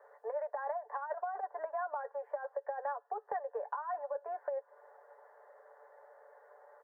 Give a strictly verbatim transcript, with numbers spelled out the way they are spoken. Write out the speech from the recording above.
ನೀಡಿದ್ದಾರೆ. ಧಾರವಾಡ ಜಿಲ್ಲೆಯ ಮಾಜಿ ಶಾಸಕನ ಪುತ್ರನಿಗೆ ಆ ಯುವತಿ ಫೇಸ್